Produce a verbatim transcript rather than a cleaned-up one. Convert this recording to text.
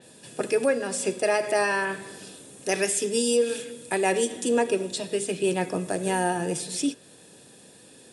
Porque bueno, se trata de recibir a la víctima que muchas veces viene acompañada de sus hijos.